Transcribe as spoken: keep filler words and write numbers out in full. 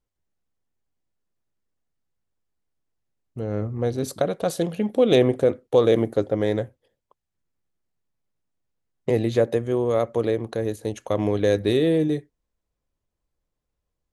É, mas esse cara tá sempre em polêmica, polêmica também, né? Ele já teve o- a polêmica recente com a mulher dele.